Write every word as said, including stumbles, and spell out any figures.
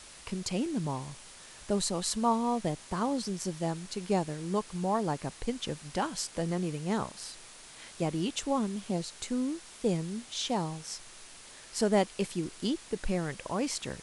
contain them all, though so small that thousands of them together look more like a pinch of dust than anything else. Yet each one has two thin shells, so that if you eat the parent oyster,